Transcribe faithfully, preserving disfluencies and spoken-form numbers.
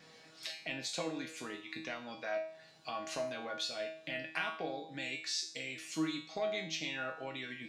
And it's totally free. You can download that um, from their website. And Apple makes a free plug-in chainer audio